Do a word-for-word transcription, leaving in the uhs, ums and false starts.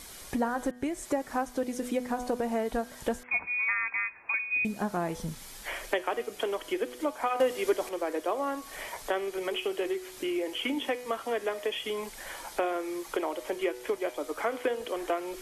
Blase, bis der Castor, diese vier Castor-Behälter, das ihn erreichen. Na, gerade gibt es dann noch die Sitzblockade, die wird auch eine Weile dauern. Dann sind Menschen unterwegs, die einen Schienencheck machen entlang der Schienen. Ähm, genau, das sind die Aktionen, die erstmal bekannt sind und dann